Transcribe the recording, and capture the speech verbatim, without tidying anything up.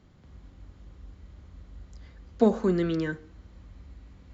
похуй на меня